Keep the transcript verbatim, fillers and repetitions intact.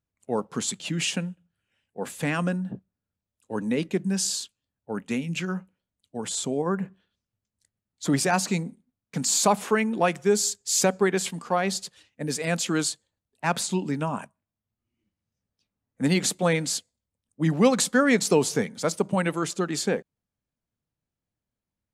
or persecution, or famine, or nakedness, or danger, or sword? So he's asking, can suffering like this separate us from Christ? And his answer is, absolutely not. And then he explains, we will experience those things. That's the point of verse thirty-six.